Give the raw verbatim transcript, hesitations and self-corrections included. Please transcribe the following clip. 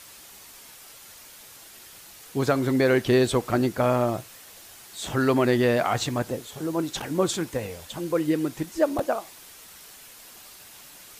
우상숭배를 계속하니까 솔로몬에게 아심하되, 솔로몬이 젊었을 때예요. 창벌 예물 드리자마자